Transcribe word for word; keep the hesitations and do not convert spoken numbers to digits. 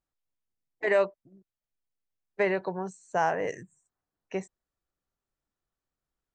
Pero, pero ¿cómo sabes que es-